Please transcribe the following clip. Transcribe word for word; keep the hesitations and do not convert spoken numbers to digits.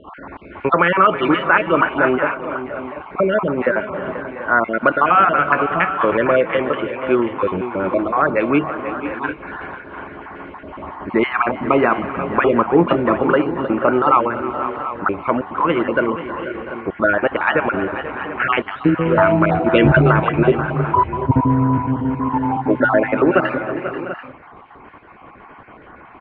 Công an nói chuyện tái vô mặt mình, nó nói mình à, bên đó hai cái khác rồi em ơi em có chuyện kêu cùng bên đó giải quyết. Vậy bây giờ bây giờ mình muốn tin vào pháp lý mình tin nó đâu mình không có cái gì để tin luôn. Cuộc đời nó trả cho mình hai thứ làm mình đem tính làm mình đi. Cuộc đời này đúng rồi.